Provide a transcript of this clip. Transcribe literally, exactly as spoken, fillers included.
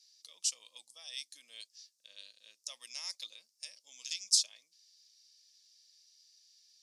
Ook zo, ook wij kunnen uh, tabernakelen, hè, omringd zijn